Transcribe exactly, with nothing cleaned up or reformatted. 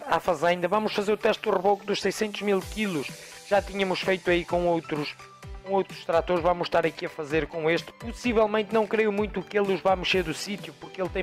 à fazenda. Vamos fazer o teste do reboque dos seiscentos mil quilos. Já tínhamos feito aí com outros, com outros tratores. Vamos estar aqui a fazer com este. Possivelmente não creio muito que ele os vá mexer do sítio, porque ele tem